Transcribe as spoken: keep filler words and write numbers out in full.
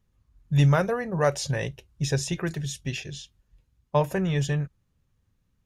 The Mandarin rat snake is a secretive species, often using